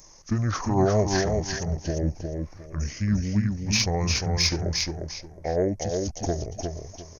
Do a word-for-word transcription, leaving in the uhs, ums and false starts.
Finish her off, son of a and he will assign himself out of the car.